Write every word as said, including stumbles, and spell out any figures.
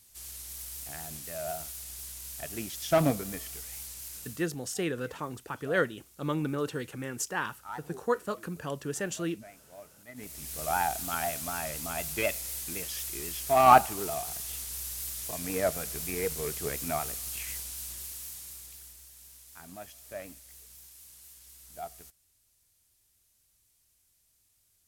and uh, at least some of the mystery. The dismal state of the Tong's popularity among the military command staff that the court felt compelled to essentially... Well, many people, I, my, my, my debt list is far too large for me ever to be able to acknowledge. I must thank Doctor